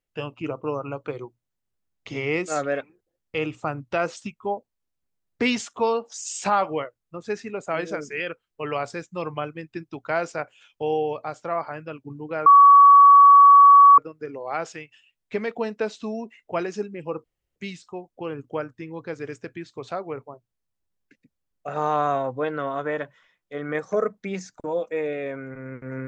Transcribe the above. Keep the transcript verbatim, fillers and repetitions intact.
tengo que ir a probarla a Perú, que A es ver, el fantástico pisco sour. No sé si lo sabes uh, hacer o lo haces normalmente en tu casa o has trabajado en algún lugar donde lo hacen. ¿Qué me cuentas tú? ¿Cuál es el mejor pisco con el cual tengo que hacer este pisco sour, Juan? ah, bueno, a ver, el mejor pisco, em,